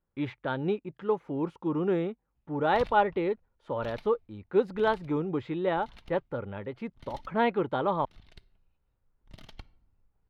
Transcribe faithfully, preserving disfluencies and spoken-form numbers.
इश्टांनी इतलो फोर्स करूनय पुराय पार्टेंत सोऱ्याचो एकच ग्लास घेवन बशिल्ल्या त्या तरणाट्याची तोखणाय करतालों हांव.